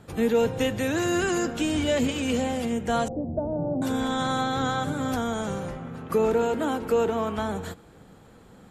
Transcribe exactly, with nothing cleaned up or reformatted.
रोते दिल की यही है दास्तां, कोरोना कोरोना